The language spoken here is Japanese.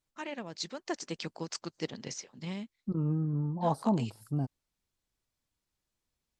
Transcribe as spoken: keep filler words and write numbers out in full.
彼らは自分たちで曲を作ってるんですよね。うーん、あ、そうなんか、いなんですね。